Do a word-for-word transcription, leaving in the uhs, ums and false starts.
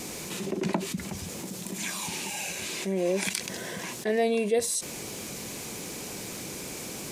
There it is. And then you just